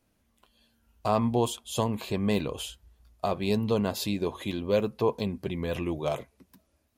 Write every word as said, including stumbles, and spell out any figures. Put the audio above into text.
Ambos son gemelos, habiendo nacido Gilberto en primer lugar.